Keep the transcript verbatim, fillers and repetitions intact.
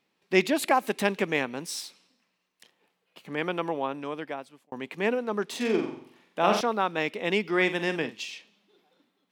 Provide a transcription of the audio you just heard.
They just got the Ten Commandments. Commandment number one, no other gods before me. Commandment number two, thou shalt not make any graven image.